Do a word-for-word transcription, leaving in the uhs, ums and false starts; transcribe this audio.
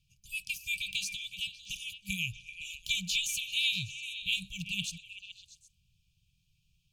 Quanto fica a questão da T A C? Que disse a lei? É importante